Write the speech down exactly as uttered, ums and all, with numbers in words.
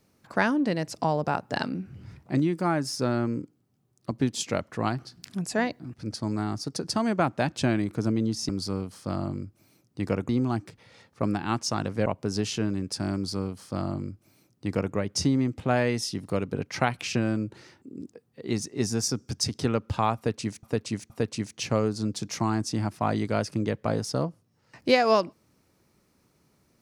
background, and it's all about them. And you guys um, are bootstrapped, right? That's right. Up until now. So t- tell me about that journey, because I mean, you seems of um, you got a team like from the outside a very opposition in terms of um, you've got a great team in place, you've got a bit of traction. Is is this a particular path that you've that you've that you've chosen to try and see how far you guys can get by yourself? Yeah, well,